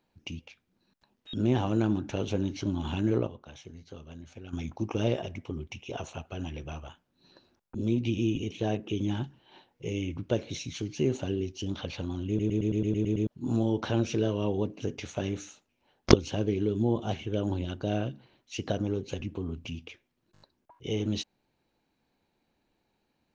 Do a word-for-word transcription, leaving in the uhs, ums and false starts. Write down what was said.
teach. Mme ha hona motho a tshwanetseng ho hanelwa ho ka sebetsa hobane fela maikutlo a hae a dipolotiki a fapana le ba bang. Mme di e tla kenya dipatlisiso tse falletseng kgahlanong le mo councillor wa Ward thirty-five Botshabelo moo a hirang ho ya ka sekamelo tsa dipolotiki.